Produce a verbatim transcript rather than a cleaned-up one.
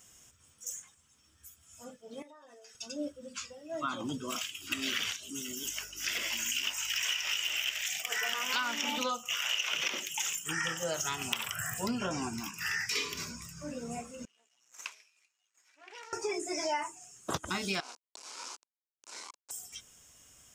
idea